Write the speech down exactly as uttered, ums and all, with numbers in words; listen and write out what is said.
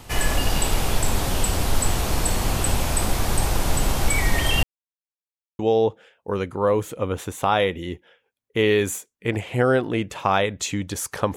or the growth of a society is inherently tied to discomfort.